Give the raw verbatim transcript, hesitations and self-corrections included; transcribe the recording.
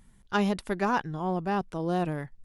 I had forgotten all about the letter.